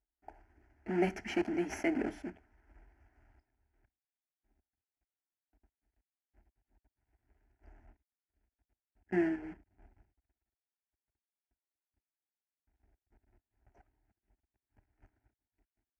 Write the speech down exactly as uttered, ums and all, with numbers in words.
net bir şekilde hissediyorsun. Hmm.